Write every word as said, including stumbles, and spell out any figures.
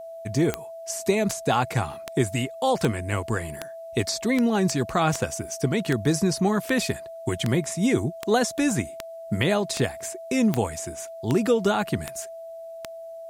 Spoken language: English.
Do. Stamps dot com is the ultimate no-brainer. It streamlines your processes to make your business more efficient, which makes you less busy. Mail checks, invoices, legal documents.